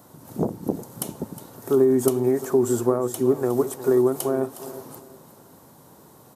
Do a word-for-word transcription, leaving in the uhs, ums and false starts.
blues on the neutrals as well, so you wouldn't know which blue went where.